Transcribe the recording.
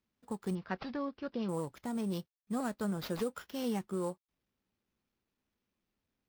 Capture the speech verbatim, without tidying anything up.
国に活動拠点を置くために、ノアとの所属契約を